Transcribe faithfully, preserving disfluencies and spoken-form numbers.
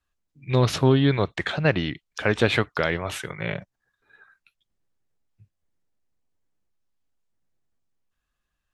のそういうのってかなりカルチャーショックありますよね。